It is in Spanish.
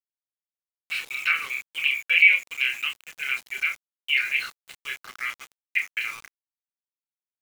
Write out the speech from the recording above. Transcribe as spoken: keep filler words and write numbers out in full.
fundaron un imperio con el nombre de la ciudad y Alejo fue proclamado emperador.